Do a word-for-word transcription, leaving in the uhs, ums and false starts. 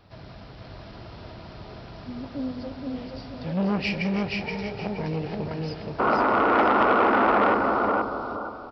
I need to focus.